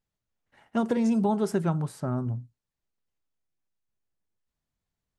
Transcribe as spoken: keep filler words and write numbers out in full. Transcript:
É um trenzinho bom de você ver almoçando.